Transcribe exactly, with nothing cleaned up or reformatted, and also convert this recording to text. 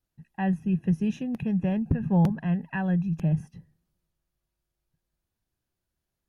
as the physician can then perform an allergy test.